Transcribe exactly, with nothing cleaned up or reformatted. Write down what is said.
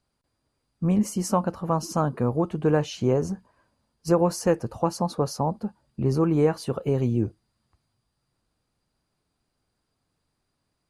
mille six cent quatre-vingt-cinq route de la Chiéze, zéro sept, trois cent soixante Les Ollières-sur-Eyrieux